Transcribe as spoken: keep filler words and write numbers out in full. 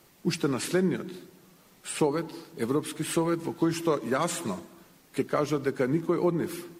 уште наследниот совет, Европски совет, во кој што јасно ќе кажат дека никој од нив